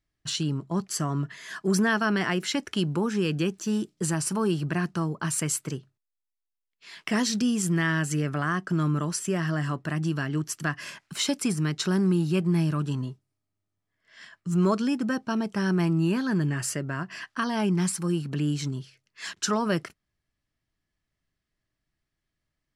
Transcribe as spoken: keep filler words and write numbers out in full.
Naším Otcom uznávame aj všetky Božie deti za svojich bratov a sestry. Každý z nás je vláknom rozsiahleho pradiva ľudstva, všetci sme členmi jednej rodiny. V modlitbe pamätáme nielen na seba, ale aj na svojich blížnych. Človek